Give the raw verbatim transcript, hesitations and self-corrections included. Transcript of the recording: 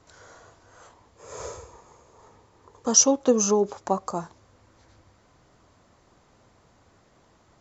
пошел ты в жопу пока